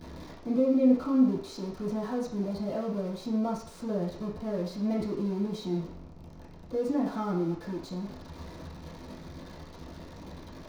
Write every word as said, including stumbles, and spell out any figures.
And even in a convict ship, with her husband at her elbow, she must flirt or perish of mental inanition. There is no harm in the creature.